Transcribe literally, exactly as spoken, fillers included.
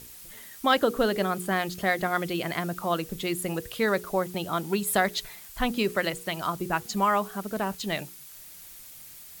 Michael Quilligan on sound, Claire Darmody and Emma Cawley producing, with Ciara Courtney on research. Thank you for listening. I'll be back tomorrow. Have a good afternoon.